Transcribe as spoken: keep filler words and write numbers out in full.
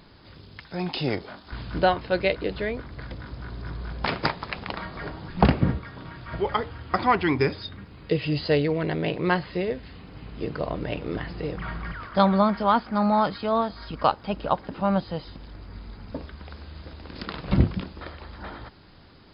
Thank you. Don't forget your drink. Well, I, I can't drink this. If you say you want to make massive, you gotta make massive. Don't belong to us no more, it's yours. You gotta take it off the premises.